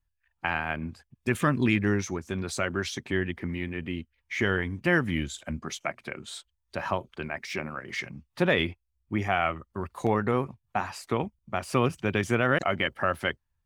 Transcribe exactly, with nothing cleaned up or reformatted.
and different leaders within the cybersecurity community sharing their views and perspectives to help the next generation. Today, we have Ricardo Bastos. Bastos, did I say that right? Okay, perfect.